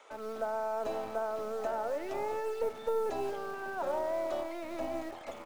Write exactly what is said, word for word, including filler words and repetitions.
La la la.